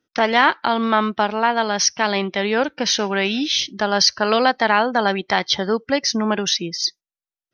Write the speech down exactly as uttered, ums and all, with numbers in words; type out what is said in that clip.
Tallar el mamperlà de l'escala interior que sobreïx de l'escaló lateral de l'habitatge dúplex número sis.